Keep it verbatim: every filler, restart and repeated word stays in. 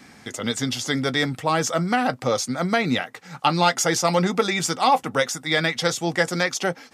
And it's interesting that he implies a mad person, a maniac, unlike, say, someone who believes that after Brexit the N H S will get an extra